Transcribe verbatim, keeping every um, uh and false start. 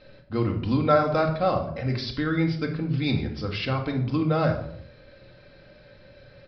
Go to Blue Nile dot com and experience the convenience of shopping Blue Nile.